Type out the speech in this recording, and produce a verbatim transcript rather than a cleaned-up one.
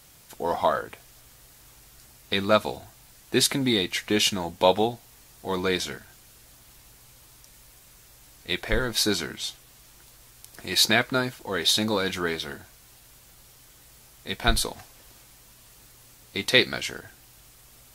or hard. A level. This can be a traditional bubble or laser. A pair of scissors. A snap knife or a single-edge razor. A pencil. A tape measure.